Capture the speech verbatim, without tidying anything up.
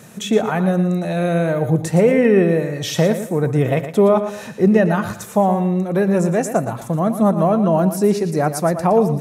einen äh, Hotelchef oder Direktor in der Nacht von, oder in der Silvesternacht von neunzehnhundertneunundneunzig ins Jahr zweitausend